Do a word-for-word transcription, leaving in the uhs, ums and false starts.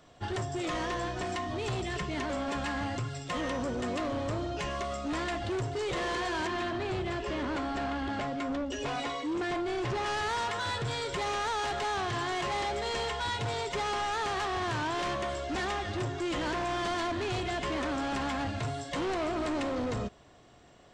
टुकड़ा मेरा प्यार, हो ना टुकड़ा मेरा प्यार हो। मन जा मन जा बालम मन जा, ना टुकड़ा मेरा प्यार हो।